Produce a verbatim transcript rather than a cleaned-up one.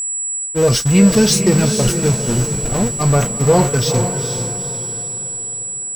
Les nimfes tenen perfil poligonal amb arquivoltes simples.